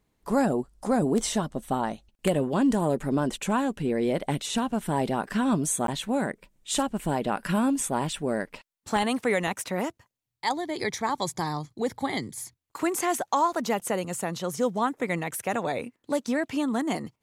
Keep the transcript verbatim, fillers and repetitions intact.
Grow, grow with Shopify. Get a one dollar per month trial period at shopify.com slash work. Shopify.com slash work. Planning for your next trip? Elevate your travel style with Quince. Quince has all the jet-setting essentials you'll want for your next getaway, like European linen,